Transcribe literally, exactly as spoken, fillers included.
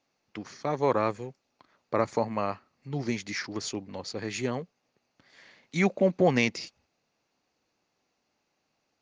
favorável para formar nuvens de chuva sobre nossa região, e o componente